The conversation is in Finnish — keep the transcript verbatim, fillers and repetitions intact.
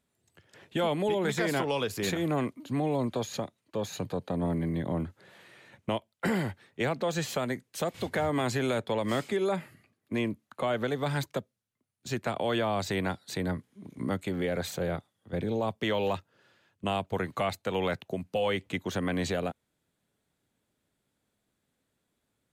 Joo, mulla oli Mikäs siinä, sulla oli siinä? Siinä on, mulla on tossa, tossa tota noin, niin on. No ihan tosissaan, niin sattui käymään silleen tuolla mökillä, niin kaivelin vähän sitä, sitä ojaa siinä, siinä mökin vieressä ja vedin lapiolla naapurin kasteluletkun poikki, kun se meni siellä